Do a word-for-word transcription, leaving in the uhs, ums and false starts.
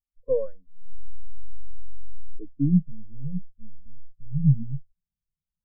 story. The teams are worth for about five minutes